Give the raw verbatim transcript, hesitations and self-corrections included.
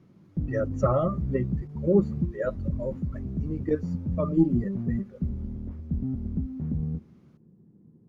Der Zar legte großen Wert auf ein inniges Familienleben.